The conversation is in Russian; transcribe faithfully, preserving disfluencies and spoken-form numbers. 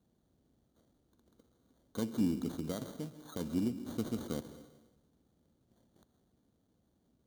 Какие государства входили в СССР?